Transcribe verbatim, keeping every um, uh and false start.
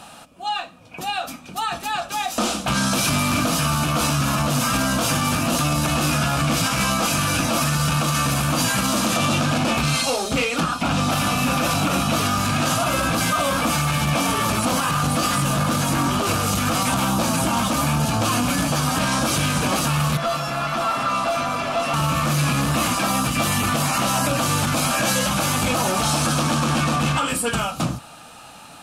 Listen up.